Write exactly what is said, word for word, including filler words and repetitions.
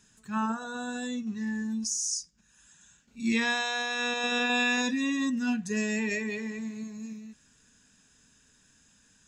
kindness, yet in the day